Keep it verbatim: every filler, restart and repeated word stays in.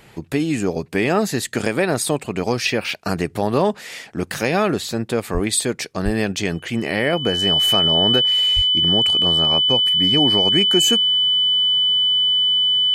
aux pays européens. C'est ce que révèle un centre de recherche indépendant, le C R E A, le Center for Research on Energy and Clean Air, basé en Finlande. Il montre dans un rapport publié aujourd'hui que ce